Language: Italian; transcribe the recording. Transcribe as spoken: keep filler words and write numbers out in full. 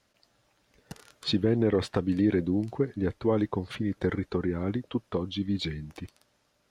Si vennero a stabilire dunque gli attuali confini territoriali tutt'oggi vigenti.